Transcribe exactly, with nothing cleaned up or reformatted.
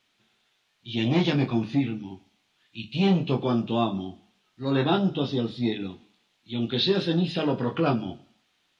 Y en ella me confirmo, y tiento cuanto amo, lo levanto hacia el cielo, y aunque sea ceniza lo proclamo,